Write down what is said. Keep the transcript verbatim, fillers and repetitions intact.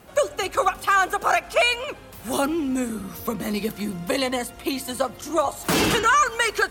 filthy, corrupt hands upon a king? One move from any of you villainous pieces of dross, and I'll make a